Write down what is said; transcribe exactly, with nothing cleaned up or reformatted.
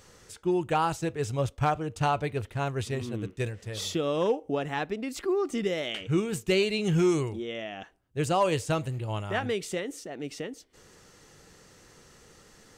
School gossip is the most popular topic of conversation mm. at the dinner table. So, what happened at school today? Who's dating who? Yeah. There's always something going on. That makes sense. That makes sense.